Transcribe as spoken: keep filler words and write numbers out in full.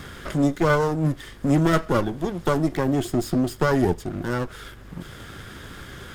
не, не мотали. Будут они, конечно, самостоятельные.